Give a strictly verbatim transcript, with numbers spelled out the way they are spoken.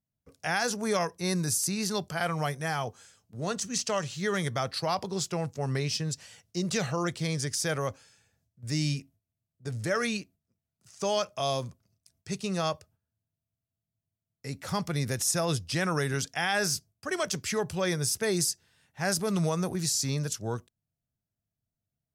as we are in the seasonal pattern right now, once we start hearing about tropical storm formations into hurricanes, et cetera, the, the very thought of picking up a company that sells generators as pretty much a pure play in the space has been the one that we've seen that's worked